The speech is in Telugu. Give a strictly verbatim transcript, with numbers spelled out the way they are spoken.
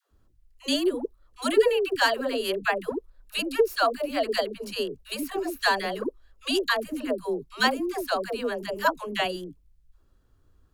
నీరు, మురుగునీటి కాలువల ఏర్పాటు, విద్యుత్ సౌకర్యాలు కల్పించే విశ్రమ స్థానాలు మీ అతిథులకు మరింత సౌకర్యవంతంగా ఉంటాయి.